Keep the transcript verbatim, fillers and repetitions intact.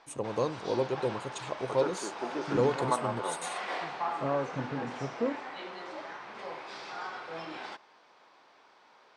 في رمضان والله بجد هو ما خدش حقه خالص، اللي هو كان اسمه النُص. آه كان في شُفته؟